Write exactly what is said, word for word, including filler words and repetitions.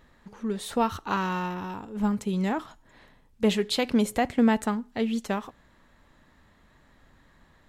Du coup, le soir à vingt et une heures, ben, je check mes stats le matin à huit heures.